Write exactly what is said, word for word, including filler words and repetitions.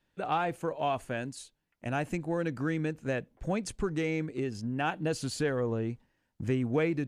The eye for offense, and I think we're in agreement that points per game is not necessarily the way to